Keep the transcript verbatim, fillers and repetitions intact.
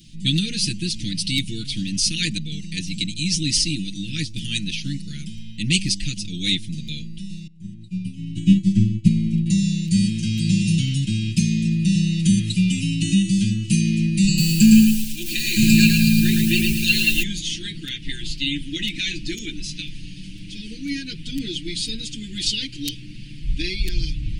You'll notice at this point Steve works from inside the boat, as he can easily see what lies behind the shrink wrap and make his cuts away from the boat. Okay, we've got a great big pile of used shrink wrap here, Steve. What do you guys do with this stuff? So what we end up doing is we send this to a recycler. They, uh,